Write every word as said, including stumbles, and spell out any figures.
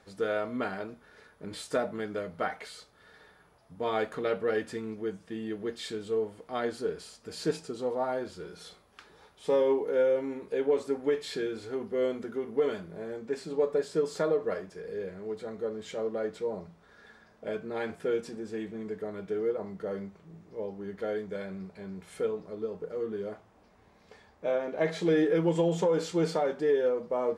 their man and stab them in their backs by collaborating with the witches of Isis, the sisters of Isis. So um, it was the witches who burned the good women, and this is what they still celebrate here, which I'm going to show later on. At nine thirty this evening they're going to do it. I'm going, well, we're going then and film a little bit earlier. And actually it was also a Swiss idea about